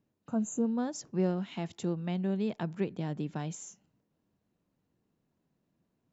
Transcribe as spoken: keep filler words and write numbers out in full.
consumers will have to manually upgrade their device